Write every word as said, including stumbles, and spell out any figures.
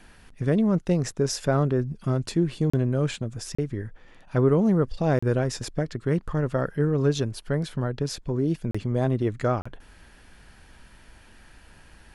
If anyone thinks this founded on too human a notion of a Savior, I would only reply that I suspect a great part of our irreligion springs from our disbelief in the humanity of God.